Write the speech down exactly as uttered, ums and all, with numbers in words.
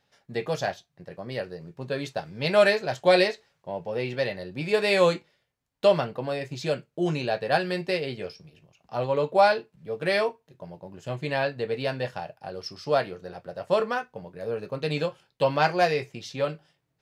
de cosas, entre comillas, desde mi punto de vista, menores, las cuales, como podéis ver en el vídeo de hoy, toman como decisión unilateralmente ellos mismos. Algo lo cual, yo creo que como conclusión final deberían dejar a los usuarios de la plataforma, como creadores de contenido, tomar la decisión